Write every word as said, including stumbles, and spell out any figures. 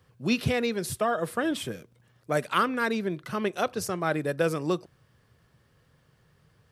we can't even start a friendship. Like, I'm not even coming up to somebody that doesn't look